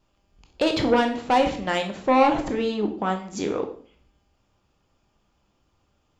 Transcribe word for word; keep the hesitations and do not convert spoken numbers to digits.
eight one five nine four three one zero.